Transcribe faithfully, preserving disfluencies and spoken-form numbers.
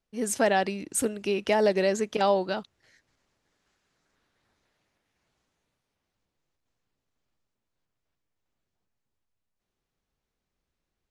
His Ferrari सुन के क्या लग रहा है उसे, क्या होगा?